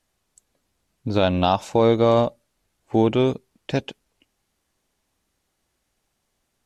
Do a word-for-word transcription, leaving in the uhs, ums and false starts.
Sein Nachfolger wurde Ted.